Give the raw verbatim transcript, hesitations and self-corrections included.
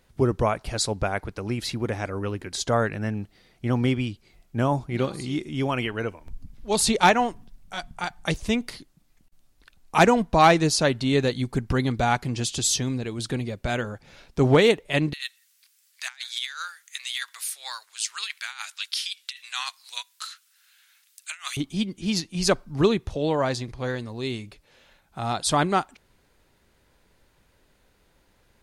would have brought Kessel back with the Leafs, he would have had a really good start. And then, you know, maybe, no, you don't, you, you want to get rid of him. Well, see, I don't, I, I, I think, I don't buy this idea that you could bring him back and just assume that it was going to get better. The way it ended that year and the year before was really bad. Like, he did not look, I don't know, he, he he's he's a really polarizing player in the league. Uh, so I'm not,